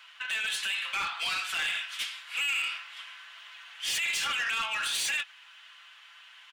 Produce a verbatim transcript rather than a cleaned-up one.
do is think about one thing. Hmm, six hundred dollars a